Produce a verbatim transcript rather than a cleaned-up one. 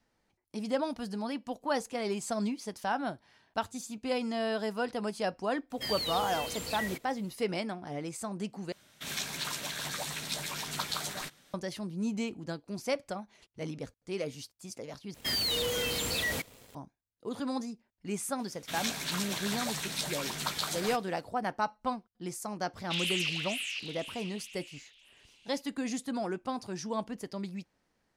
Évidemment, on peut se demander pourquoi est-ce qu'elle a les seins nus, cette femme. Participer à une révolte à moitié à poil, pourquoi pas. Alors, cette femme n'est pas une fémène, hein, elle a les seins découverts. La présentation d'une idée ou d'un concept, hein, la liberté, la justice, la vertu. Enfin, autrement dit, les seins de cette femme n'ont rien de sexuel. D'ailleurs, Delacroix n'a pas peint les seins d'après un modèle vivant, mais d'après une statue. Reste que justement, le peintre joue un peu de cette ambiguïté.